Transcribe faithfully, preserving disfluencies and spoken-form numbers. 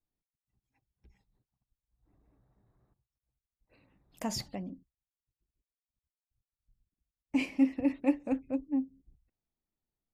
確かに。